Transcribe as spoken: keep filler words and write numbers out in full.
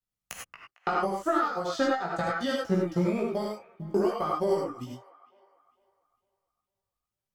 Abɔfra a ɔhyɛ atadeɛ tuntum bɔ rɔba bɔɔl bi.